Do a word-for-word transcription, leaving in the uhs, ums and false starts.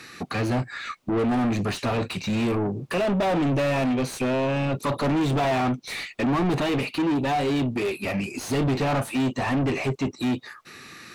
وكذا، وان انا مش بشتغل كتير وكلام بقى من ده يعني. بس آه تفكرنيش بقى يا عم. المهم طيب احكي لي بقى ايه ب... يعني ازاي بتعرف ايه تهندل حته ايه